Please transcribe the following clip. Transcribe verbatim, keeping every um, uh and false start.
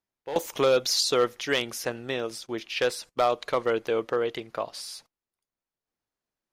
Both clubs served drinks and meals which just about covered the operating costs.